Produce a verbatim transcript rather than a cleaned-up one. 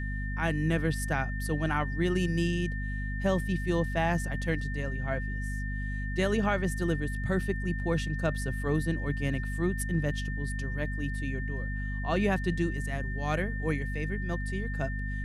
I never stop. So when I really need healthy fuel fast, I turn to Daily Harvest. Daily Harvest delivers perfectly portioned cups of frozen organic fruits and vegetables directly to your door. All you have to do is add water or your favorite milk to your cup,